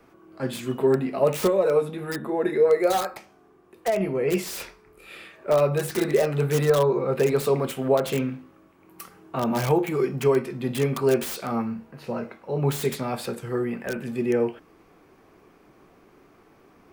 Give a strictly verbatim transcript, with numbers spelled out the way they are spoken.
I just recorded the outro and I wasn't even recording. Oh my god. Anyways, uh, this is going to be the end of the video. Uh, thank you so much for watching. Um, I hope you enjoyed the gym clips. Um, it's like almost six and a half, so I have to hurry and edit this video.